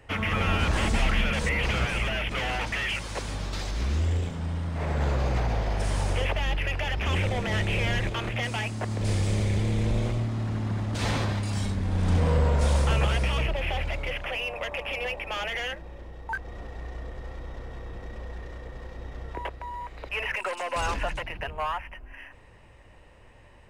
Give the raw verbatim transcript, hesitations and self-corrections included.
Dispatch, we've got a possible match here. On standby. Um, our possible suspect is clean. We're continuing to monitor. Units can go mobile. Suspect has been lost.